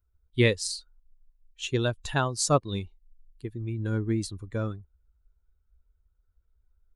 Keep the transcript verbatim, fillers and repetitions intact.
Yes. She left town suddenly, giving me no reason for going.